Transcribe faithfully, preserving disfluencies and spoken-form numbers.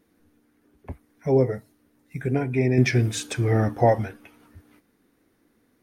However, he could not gain entrance to her apartment.